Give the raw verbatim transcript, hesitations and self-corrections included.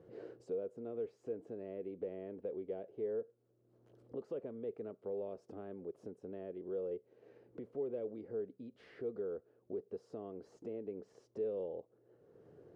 So that's another Cincinnati band that we got here. Looks like I'm making up for lost time with Cincinnati, really. Before that, we heard Eat Sugar with the song Standing Still.